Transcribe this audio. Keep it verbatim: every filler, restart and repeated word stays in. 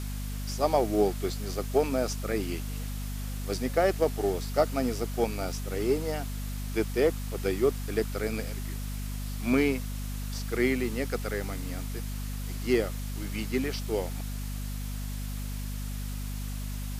самовол, то есть незаконное строение. Возникает вопрос, как на незаконное строение ДТЭК подает электроэнергию. Мы вскрыли некоторые моменты, где увидели, что